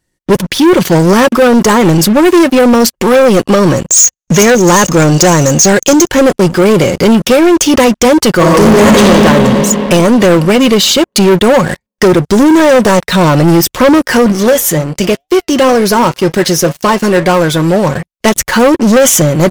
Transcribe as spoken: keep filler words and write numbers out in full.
with beautiful lab-grown diamonds worthy of your most brilliant moments. Their lab-grown diamonds are independently graded and guaranteed identical to natural diamonds, and they're ready to ship to your door. Go to Blue Nile dot com and use promo code LISTEN to get fifty dollars off your purchase of five hundred dollars or more. That's code LISTEN at